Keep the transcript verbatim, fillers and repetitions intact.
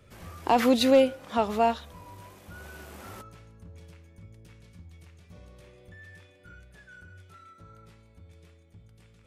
À vous de jouer. Au revoir.